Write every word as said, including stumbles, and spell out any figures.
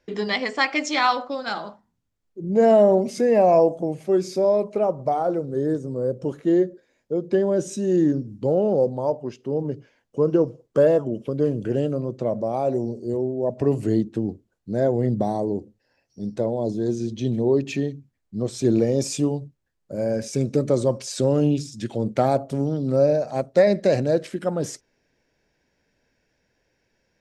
Não é ressaca de álcool, não. Não, sem álcool, foi só trabalho mesmo. É porque eu tenho esse bom ou mau costume, quando eu pego, quando eu engreno no trabalho, eu aproveito, né, o embalo. Então, às vezes, de noite, no silêncio, eh, sem tantas opções de contato, né, até a internet fica mais